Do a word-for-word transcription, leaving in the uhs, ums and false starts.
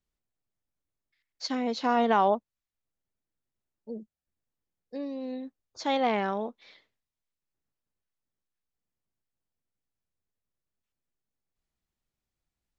ใช่ใช่แล้วอืมอืมใช่แล้ว